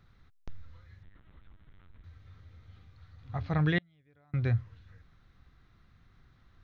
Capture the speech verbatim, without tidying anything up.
оформление веранды